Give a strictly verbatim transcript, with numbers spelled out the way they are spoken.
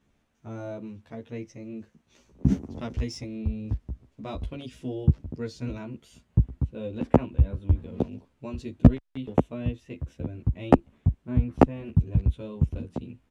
um, calculating by placing about twenty-four redstone lamps. So let's count it as we go along. one, two, three, four, five, six, seven, eight, nine, ten, eleven, twelve, thirteen.